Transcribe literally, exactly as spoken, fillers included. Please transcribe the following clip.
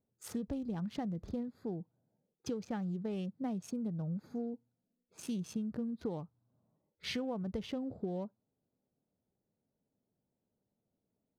慈悲良善的天父就像一位耐心的农夫，细心耕作，使我们的生活